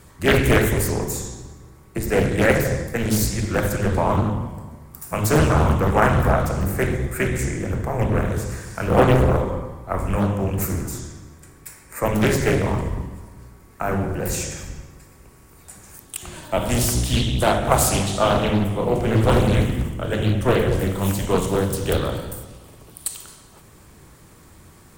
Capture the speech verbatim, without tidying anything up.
Get careful thoughts. Is there yet any seed left in the barn? Until now, the wine vat and the fig, fig tree and the pomegranates and the olive oil have not borne fruit. From this day on, I will bless you. Uh, please keep that passage uh, in uh, open in front of you. Uh, let me pray as we come to God's word together.